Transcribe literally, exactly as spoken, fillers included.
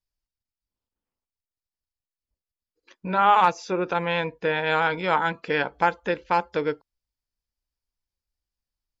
No, assolutamente. Eh, Io anche, a parte il fatto che